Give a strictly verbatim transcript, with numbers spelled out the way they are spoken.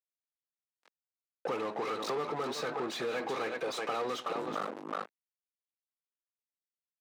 Quan el corrector va començar a considerar correctes paraules com